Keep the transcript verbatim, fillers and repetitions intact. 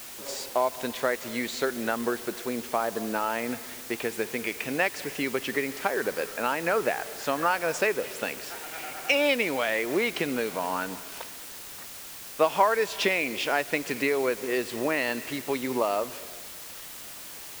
often try to use certain numbers between five and nine because they think it connects with you, but you're getting tired of it. And I know that, so I'm not going to say those things. Anyway, we can move on. The hardest change, I think, to deal with is when people you love